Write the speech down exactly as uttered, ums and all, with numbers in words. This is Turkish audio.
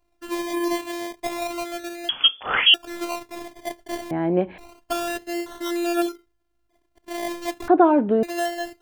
Yani kadar duy